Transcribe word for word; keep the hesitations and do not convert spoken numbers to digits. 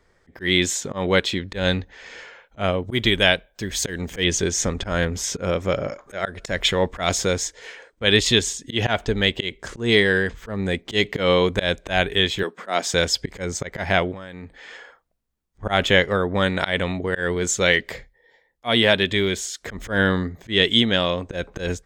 agrees on what you've done. Uh, we do that through certain phases sometimes of uh, the architectural process, but it's just, you have to make it clear from the get-go that that is your process, because like I had one project or one item where it was like, all you had to do is confirm via email that the